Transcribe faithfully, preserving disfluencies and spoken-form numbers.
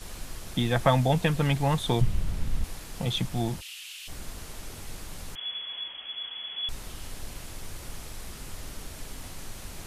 E já faz um bom tempo também que lançou. Mas tipo...